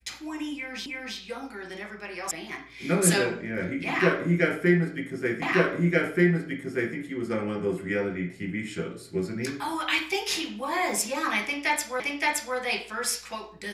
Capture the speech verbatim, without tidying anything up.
twenty years years younger than everybody else in the band. No, so, that, yeah, he, yeah. He, got, he got famous because they think yeah. got, he got famous because I think he was on one of those reality T V shows, wasn't he? Oh, I think he was. Yeah, and I think that's where I think that's where they first quote